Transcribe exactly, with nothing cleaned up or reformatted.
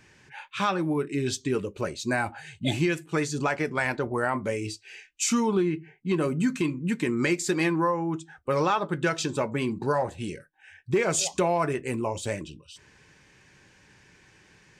Hollywood is still the place. Now, you hear places like Atlanta, where I'm based, truly, you know, you can you can make some inroads, but a lot of productions are being brought here. They are yeah. started in Los Angeles.